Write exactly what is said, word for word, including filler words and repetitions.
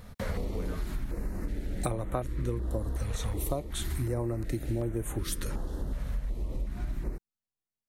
A la part del port dels Alfacs hi ha un antic moll de fusta.